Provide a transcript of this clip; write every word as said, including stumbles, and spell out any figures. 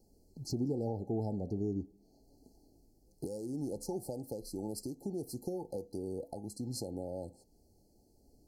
Sevilla laver gode handler, det ved vi. Jeg er enig, og to fun facts, Jonas. Det er ikke kun i F C K, at uh, Augustinsson er